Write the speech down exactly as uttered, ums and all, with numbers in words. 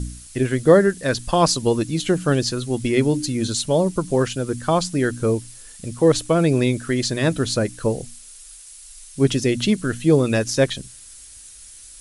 It is regarded as possible that Eastern furnaces will be able to use a smaller proportion of the costlier coke and correspondingly increase in anthracite coal, which is a cheaper fuel in that section.